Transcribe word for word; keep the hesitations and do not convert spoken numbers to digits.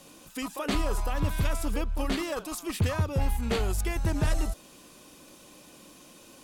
Wie verlierst, deine Fresse wird poliert, ist wie Sterbehilfenlös, geht dem Ende